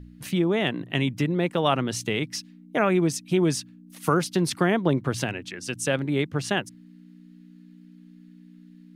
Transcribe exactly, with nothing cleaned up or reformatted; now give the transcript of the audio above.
few in, and he didn't make a lot of mistakes. You know, he was he was first in scrambling percentages at seventy-eight percent.